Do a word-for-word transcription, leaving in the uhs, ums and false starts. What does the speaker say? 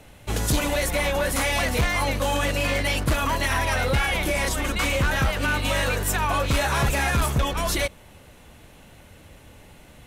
twenty West game was happening. I'm going in, ain't coming out. I got a lot of cash with a big mouth. Oh yeah, I got a stupid chick.